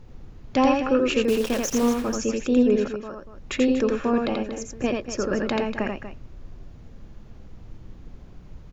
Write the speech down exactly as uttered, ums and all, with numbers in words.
Dive group should be kept small for safety with three to four divers paired to a dive guide.